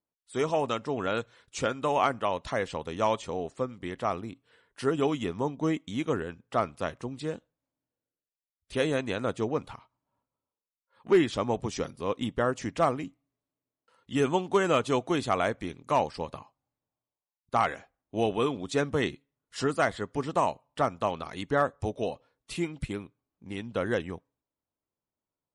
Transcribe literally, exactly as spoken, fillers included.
随后呢，众人全都按照太守的要求分别站立，只有尹翁圭一个人站在中间。田延年呢就问他，为什么不选择一边去站立？尹翁圭呢就跪下来禀告说道，大人，我文武兼备，实在是不知道站到哪一边，不过听凭您的任用。